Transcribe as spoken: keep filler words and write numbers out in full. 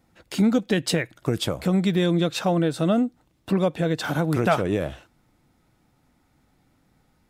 긴급 대책, 그렇죠. 경기 대응적 차원에서는 불가피하게 잘하고 그렇죠. 있다. 예.